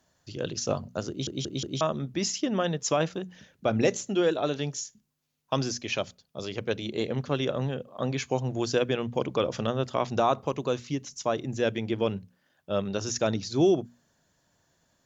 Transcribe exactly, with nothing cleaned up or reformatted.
ich ehrlich sagen. Also ich, ich, ich, ich habe ein bisschen meine Zweifel. Beim letzten Duell allerdings haben sie es geschafft. Also ich habe ja die E M-Quali ange, angesprochen, wo Serbien und Portugal aufeinander trafen. Da hat Portugal vier zu zwei in Serbien gewonnen. Ähm, das ist gar nicht so